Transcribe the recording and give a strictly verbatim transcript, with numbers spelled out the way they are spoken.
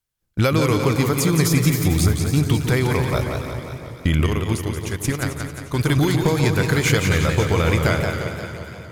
La loro coltivazione si diffuse in tutta Europa. Il loro gusto eccezionale contribuì poi ad accrescerne la popolarità.